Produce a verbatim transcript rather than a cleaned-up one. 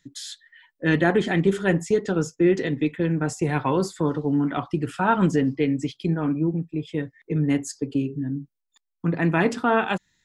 dadurch ein differenzierteres Bild entwickeln, was die Herausforderungen und auch die Gefahren sind, denen sich Kinder und Jugendliche im Netz begegnen. Und ein weiterer Aspekt